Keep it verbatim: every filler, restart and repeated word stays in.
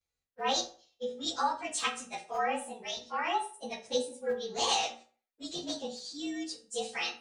right? If we all protected the forests and rainforests in the places where we live, we could make a huge difference.